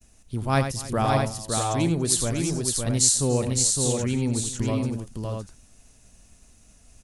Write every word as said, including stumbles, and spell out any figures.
He wiped his brow, streaming with sweat, and his sword, and his sword streaming with blood.